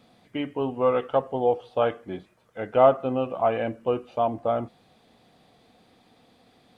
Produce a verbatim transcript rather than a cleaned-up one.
People were a couple of cyclists, a gardener I employed sometimes.